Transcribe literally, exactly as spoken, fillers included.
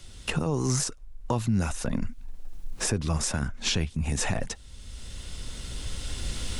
"Because of nothing," said Larsan, shaking his head.